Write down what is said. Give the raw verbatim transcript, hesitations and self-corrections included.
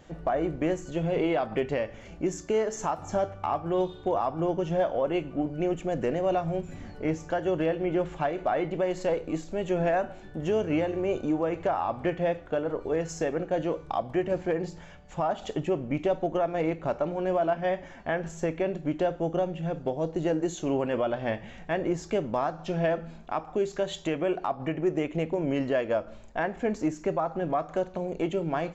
Pi base जो है ये अपडेट है। इसके साथ साथ आप लोग को आप लोगों को जो है और एक गुड न्यूज़ मैं देने वाला हूँ। इसका जो Realme जो फाइव आई डिवाइस है इसमें जो है जो Realme यू आई का अपडेट है, कलर ओ एस सेवन का जो अपडेट है फ्रेंड्स, फर्स्ट जो बीटा प्रोग्राम है ये ख़त्म होने वाला है एंड सेकंड बीटा प्रोग्राम जो है बहुत ही जल्दी शुरू होने वाला है एंड इसके बाद जो है आपको इसका स्टेबल अपडेट भी देखने को मिल जाएगा। एंड फ्रेंड्स इसके बाद मैं बात करता हूँ ये जो माइक